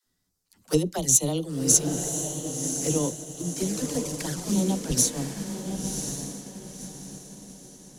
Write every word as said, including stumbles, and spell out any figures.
Puede parecer algo muy simple, pero intenta platicar con una persona.